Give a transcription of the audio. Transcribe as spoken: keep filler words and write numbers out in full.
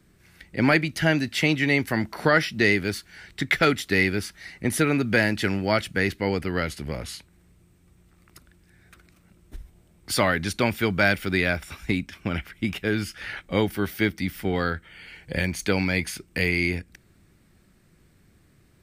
It might be time to change your name from Crush Davis to Coach Davis and sit on the bench and watch baseball with the rest of us. Sorry, just don't feel bad for the athlete whenever he goes oh for fifty-four and still makes a